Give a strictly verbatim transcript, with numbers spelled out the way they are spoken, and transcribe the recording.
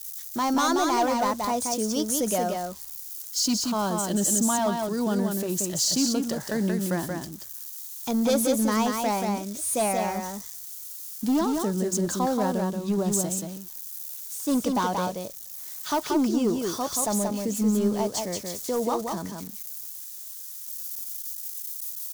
My mom and I were baptized two weeks ago. She paused, and a smile grew on her face as she looked at her new friend. And this is my friend, Sarah. The author lives in Colorado, U S A. Think about it. How can you help someone who's new at church feel welcome?